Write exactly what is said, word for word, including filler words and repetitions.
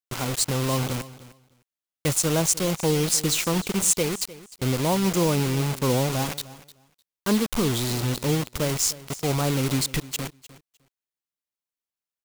house no longer. Yet Celestia holds his shrunken state in the long drawing room for all that, and reposes in his old place before my lady's picture.